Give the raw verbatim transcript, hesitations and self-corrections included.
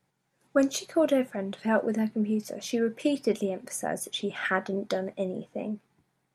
When she called her friend for help with her computer, she repeatedly emphasized that she hadn't done anything.